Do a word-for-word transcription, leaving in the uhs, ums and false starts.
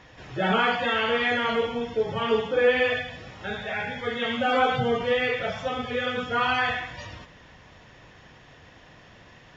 जहाज આવે એના બધું તોફાન ઉતરે અને ત્યાંથી પછી અમદાવાદ પહોંચે, કસ્ટમ ક્લિયરન્સ થાય,